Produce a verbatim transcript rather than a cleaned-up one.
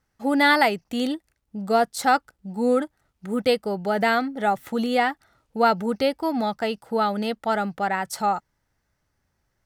हुनालाई तिल, गच्छक, गुँड, भुटेको बदाम र फुलिया वा भुटेको मकै खुवाउने परम्परा छ।